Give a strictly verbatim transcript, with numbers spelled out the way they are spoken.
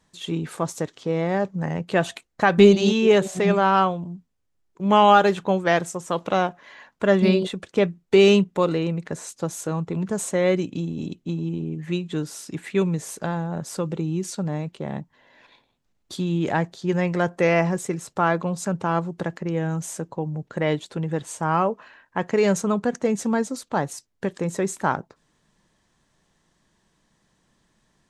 de foster care, né? Que eu acho que caberia, sei Sim. lá, um- uma hora de conversa só para para Sim. gente, porque é bem polêmica essa situação. Tem muita série e, e vídeos e filmes ah, sobre isso, né? Que é que aqui na Inglaterra, se eles pagam um centavo para a criança como crédito universal, a criança não pertence mais aos pais, pertence ao Estado.